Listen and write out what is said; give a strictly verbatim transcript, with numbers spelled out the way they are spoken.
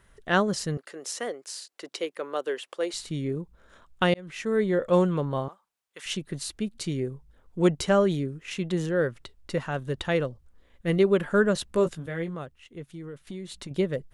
Allison consents to take a mother's place to you. I am sure your own mamma, if she could speak to you, would tell you she deserved to have the title, and it would hurt us both very much if you refused to give it.